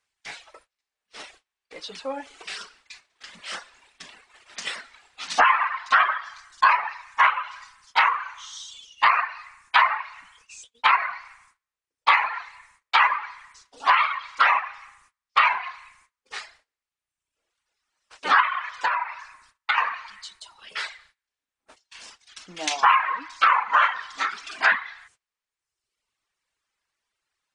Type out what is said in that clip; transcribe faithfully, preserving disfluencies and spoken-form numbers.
It's a toy. No.